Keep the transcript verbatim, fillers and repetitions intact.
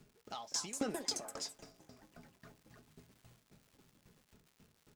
I'll see you in the next part.